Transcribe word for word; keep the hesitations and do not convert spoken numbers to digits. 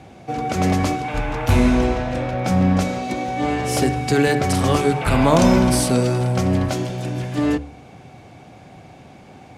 Cette lettre commence